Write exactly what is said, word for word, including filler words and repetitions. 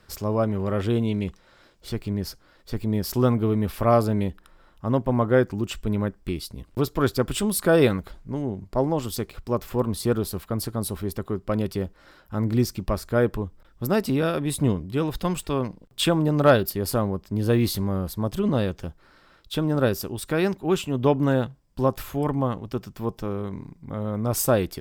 словами, выражениями, всякими, всякими сленговыми фразами. Оно помогает лучше понимать песни. Вы спросите, а почему Skyeng? Ну, полно же всяких платформ, сервисов. В конце концов, есть такое понятие английский по скайпу. Вы знаете, я объясню. Дело в том, что чем мне нравится, я сам вот независимо смотрю на это, чем мне нравится. У Skyeng очень удобная платформа вот этот вот э, э, на сайте.